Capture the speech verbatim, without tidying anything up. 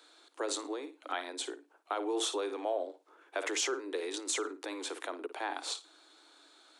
Presently, I answered, I will slay them all, after certain days and certain things have come to pass.